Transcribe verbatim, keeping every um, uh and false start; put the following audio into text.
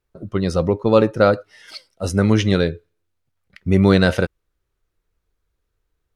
úplně zablokovali trať a znemožnili mimo jiné